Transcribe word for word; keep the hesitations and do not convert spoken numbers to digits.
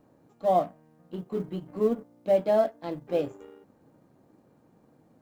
God. It could be good, better, and best.